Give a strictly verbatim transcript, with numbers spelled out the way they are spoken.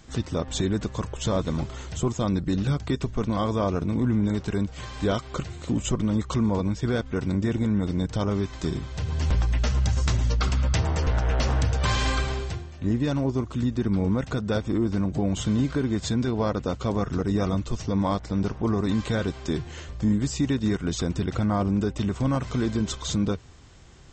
Hitlap şeýle-de korkuçy adamyň Sultany belli hakky toplaryň agzalarynyň ölümine getiren ýa kırk iki uçurundan ýykylmagynyň sebäpleriniň derginmegini talap etdi. Libyanyň ozurky lideri Muammar Kaddafi özüniň goňşy Niger geçendigi barada kabarlary ýalan toplama atlandyryp olary inkar etdi. Büyübi Siriýede ýerleşen telekanalynda telefon arkaly eden çykyşynda